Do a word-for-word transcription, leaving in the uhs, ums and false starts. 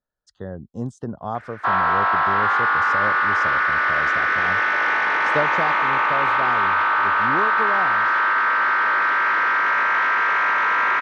Secure an instant offer from a local dealership or sell it yourself on cars dot com. Start tracking your car's value with your garage.